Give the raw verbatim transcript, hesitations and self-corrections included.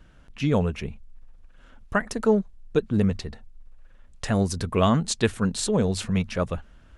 Geology. Practical but limited. Tells at a glance different soils from each other.